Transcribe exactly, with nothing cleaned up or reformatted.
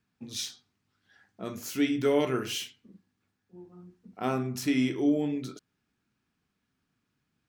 sons and three daughters. And he owned